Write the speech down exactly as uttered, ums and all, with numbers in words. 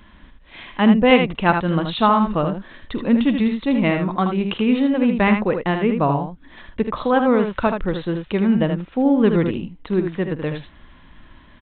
and begged Captain Lachambre to introduce to him, on the occasion of a banquet and a ball, the cleverest cut-purses given them full liberty to exhibit their